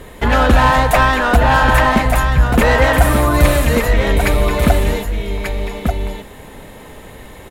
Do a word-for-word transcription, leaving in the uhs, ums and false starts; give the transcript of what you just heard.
I know like, I know like, where them do is the